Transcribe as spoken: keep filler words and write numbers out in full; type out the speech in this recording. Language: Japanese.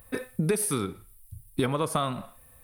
です。山田さん